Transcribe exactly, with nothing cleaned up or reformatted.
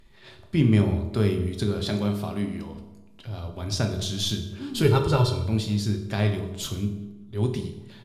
并没有对于这个相关法律有呃完善的知识，所以他不知道什么东西是该留存留底，